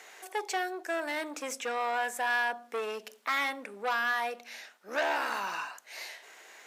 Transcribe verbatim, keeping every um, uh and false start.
The jungle and his jaws are big and wide. Roar!